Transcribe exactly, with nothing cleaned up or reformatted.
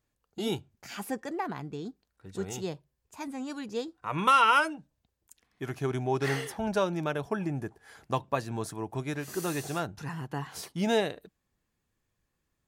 이. 가서 끝나면 안 돼. 어찌게 찬성해불지. 암만. 이렇게 우리 모두는 성자 언니 말에 홀린 듯 넋 빠진 모습으로 고개를 끄덕였지만 불안하다. 이내